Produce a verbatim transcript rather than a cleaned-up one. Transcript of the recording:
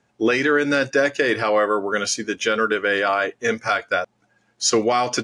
Later in that decade, however, we're going to see the generative A I impact that. So while today